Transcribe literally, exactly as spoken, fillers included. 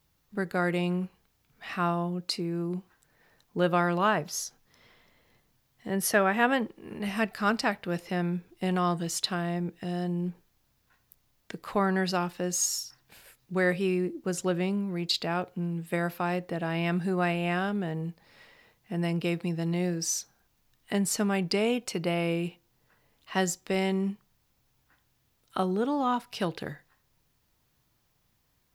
regarding how to live our lives. And so I haven't had contact with him in all this time, and the coroner's office where he was living reached out and verified that I am who I am, and and then gave me the news. And so my day today has been a little off kilter.